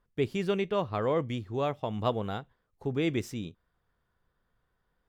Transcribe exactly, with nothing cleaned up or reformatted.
পেশীজনিত হাড়ৰ বিষ হোৱাৰ সম্ভাৱনা খুবেই বেছি